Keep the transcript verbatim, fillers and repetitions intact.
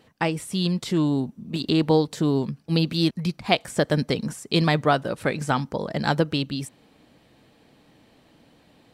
I seem to be able to maybe detect certain things in my brother, for example, and other babies.